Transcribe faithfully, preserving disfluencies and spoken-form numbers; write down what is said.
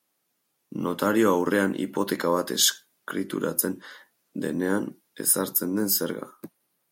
Notario aurrean hipoteka bat eskrituratzen denean ezartzen den zerga.